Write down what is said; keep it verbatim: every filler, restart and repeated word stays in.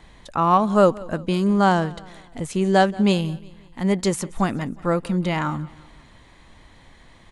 all hope of being loved as he loved me, and the disappointment broke him down.